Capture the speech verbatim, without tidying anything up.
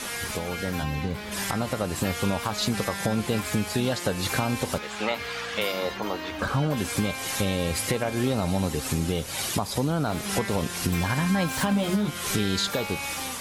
当然なので、あなたがですね、その発信とかコンテンツに費やした時間とかですね、えー、その時間をですね、えー、捨てられるようなものですので、まあ、そのようなことにならないために、えー、しっかりと